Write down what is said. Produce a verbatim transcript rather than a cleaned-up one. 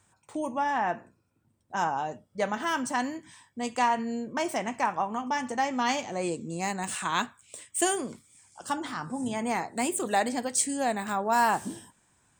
พูดว่าอย่ามาห้ามฉันในการไม่ใส่หน้ากากออกนอกบ้านจะได้ไหมอะไรอย่างเงี้ยนะคะซึ่งคำถามพวกนี้เนี่ยในที่สุดแล้วดิฉันก็เชื่อนะคะว่า